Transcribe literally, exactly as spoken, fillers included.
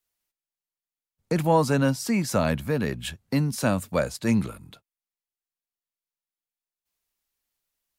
It was in a seaside village in southwest England.